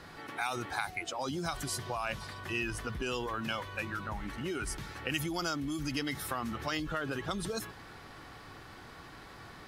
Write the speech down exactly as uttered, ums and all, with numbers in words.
out of the package. All you have to supply is the bill or note that you're going to use. And if you want to move the gimmick from the playing card that it comes with,